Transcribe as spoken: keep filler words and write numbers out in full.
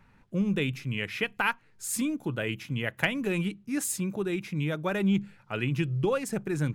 um da etnia Xetá, cinco da etnia Caingangue e cinco da etnia Guarani, além de dois representantes